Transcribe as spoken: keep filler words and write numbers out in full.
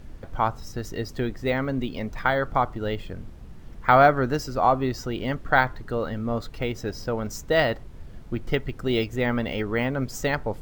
hypothesis is to examine the entire population. However, this is obviously impractical in most cases, so instead, we typically examine a random sample